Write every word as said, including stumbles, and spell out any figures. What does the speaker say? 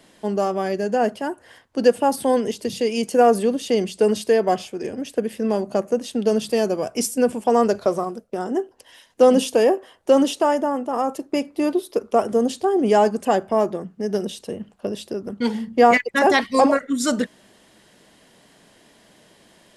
son davayı da derken bu defa son işte şey itiraz yolu şeymiş, Danıştay'a başvuruyormuş. Tabii firma avukatları şimdi Danıştay'a da var. İstinafı falan da kazandık yani. Danıştay'a. Danıştay'dan da artık bekliyoruz. Da, Da- Danıştay mı? Yargıtay pardon. Ne Danıştay'ı? Karıştırdım. Hı hı. Yani Yargıtay zaten ama onlar uzadı.